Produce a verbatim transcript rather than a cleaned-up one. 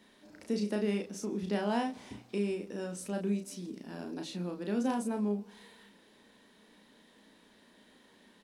kteří tady jsou už déle, i sledující našeho videozáznamu.